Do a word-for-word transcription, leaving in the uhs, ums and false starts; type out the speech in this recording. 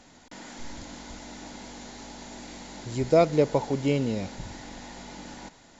еда для похудения